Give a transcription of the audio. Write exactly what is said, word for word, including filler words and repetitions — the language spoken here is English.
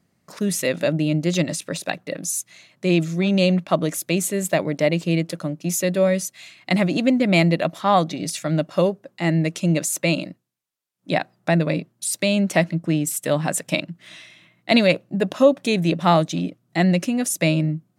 inclusive of the indigenous perspectives. They've renamed public spaces that were dedicated to conquistadors and have even demanded apologies from the Pope and the King of Spain. Yeah, by the way, Spain technically still has a king. Anyway, the Pope gave the apology, and the King of Spain